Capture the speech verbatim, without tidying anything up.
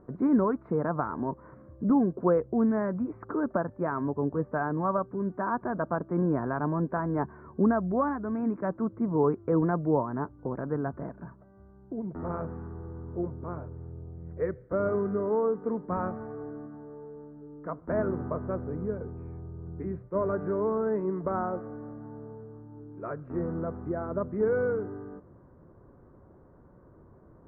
e noi c'eravamo. Dunque un disco e partiamo con questa nuova puntata. Da parte mia, Lara Montagna, una buona domenica a tutti voi e una buona ora della terra. Un passo, un passo e poi un altro passo, cappello passato io, pistola giù in basso, la gente la fiada più.